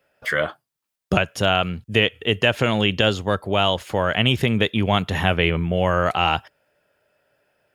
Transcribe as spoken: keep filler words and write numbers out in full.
True. But um, th- it definitely does work well for anything that you want to have a more uh,